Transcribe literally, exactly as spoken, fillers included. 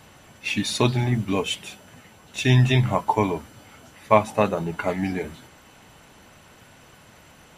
She suddenly blushed, changing her colour faster than a chameleon.